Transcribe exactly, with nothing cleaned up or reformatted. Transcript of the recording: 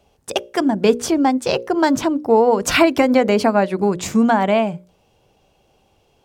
쬐끔만 며칠만 쬐끔만 참고 잘 견뎌내셔가지고 주말에